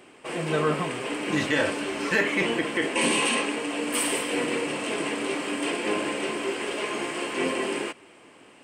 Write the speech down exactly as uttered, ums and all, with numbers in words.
in the room. Yeah.